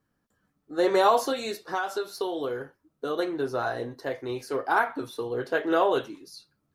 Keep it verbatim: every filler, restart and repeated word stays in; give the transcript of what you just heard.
They may also use passive solar building design techniques or active solar technologies.